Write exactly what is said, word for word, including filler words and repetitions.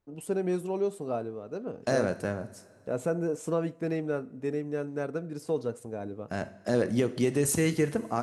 Bu sene mezun oluyorsun galiba, değil mi? Yani Evet, evet. ya sen de sınav ilk deneyimlen, deneyimleyenlerden birisi olacaksın galiba. E, evet, yok, Y D S'ye girdim.